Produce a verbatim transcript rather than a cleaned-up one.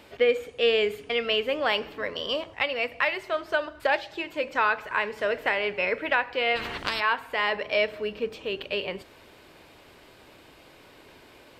This is an amazing length for me. Anyways, I just filmed some such cute TikToks. I'm so excited, very productive. I asked Seb if we could take a Instagram